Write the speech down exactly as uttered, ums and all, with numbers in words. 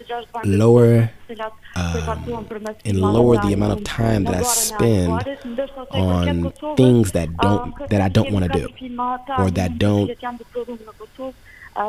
lower um, and lower the amount of time that I spend on things that don't that I don't want to do or that don't